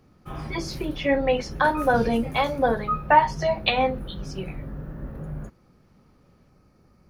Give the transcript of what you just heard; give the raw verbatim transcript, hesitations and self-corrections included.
This feature makes unloading and loading faster and easier.